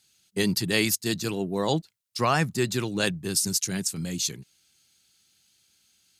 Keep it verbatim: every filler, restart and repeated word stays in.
In today's digital world, drive digital-led business transformation.